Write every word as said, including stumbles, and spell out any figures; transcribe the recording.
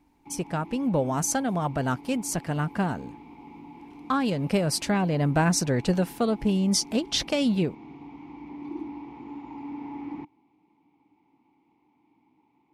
sikaping bawasan ang mga balakid sa kalakal. Ayon kay Australian Ambassador to the Philippines, H K U,